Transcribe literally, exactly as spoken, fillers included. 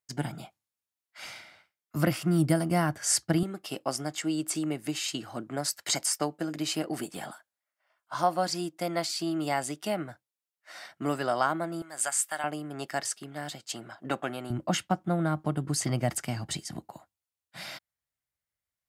zbraně. Vrchní delegát s prýmky označujícími vyšší hodnost předstoupil, když je uviděl. Hovoříte naším jazykem? Mluvil lámaným, zastaralým nikarským nářečím, doplněným o špatnou nápodobu synigarského přízvuku.